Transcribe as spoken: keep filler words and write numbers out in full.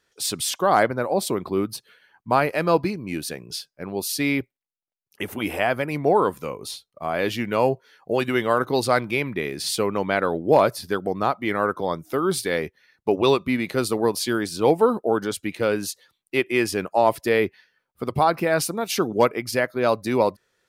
subscribe. And that also includes my M L B musings. And we'll see if we have any more of those. Uh, as you know, only doing articles on game days. So no matter what, there will not be an article on Thursday. But will it be because the World Series is over or just because it is an off day? For the podcast, I'm not sure what exactly I'll do. I'll